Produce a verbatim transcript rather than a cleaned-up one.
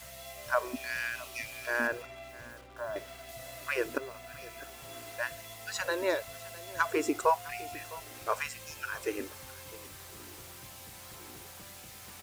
ทำงานงานเปลี่ยนตลอดเปลี่ยนนะเพราะฉะนั้นเนี่ยถ้าฟิสิกอลไม่ฟิสิกอลเราฟิสิกอลอาจจะเห็น